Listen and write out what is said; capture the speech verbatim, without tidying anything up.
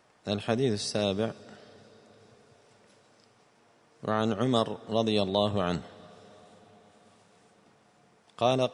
الحديث السابع: وعن عمر رضي الله عنه قال: